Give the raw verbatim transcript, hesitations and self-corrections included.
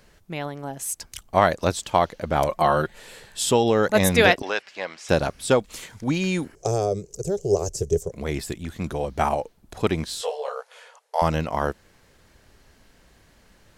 mailing list. All right, let's talk about our solar let's and lithium setup. So we um, there are lots of different ways that you can go about putting solar on an R V.